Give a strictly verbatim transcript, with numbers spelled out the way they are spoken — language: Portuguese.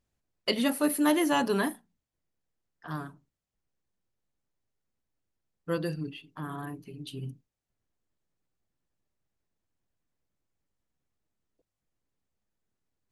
Ele já foi finalizado, né? Ah, Brotherhood. Ah, entendi.